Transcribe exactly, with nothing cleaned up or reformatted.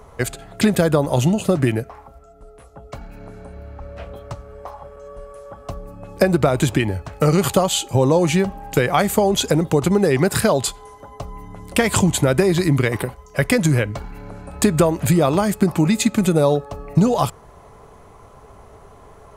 klimt hij dan alsnog naar binnen. En de buit is binnen. Een rugtas, horloge, twee iPhones en een portemonnee met geld. Kijk goed naar deze inbreker. Herkent u hem? Tip dan via live punt politie punt n l nul acht.